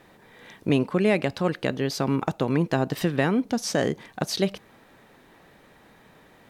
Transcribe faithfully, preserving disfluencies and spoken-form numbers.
Min kollega tolkade det som att de inte hade förväntat sig att släkt